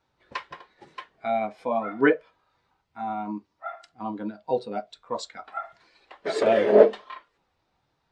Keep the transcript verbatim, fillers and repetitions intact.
uh, file rip, um, and I'm going to alter that to crosscut. So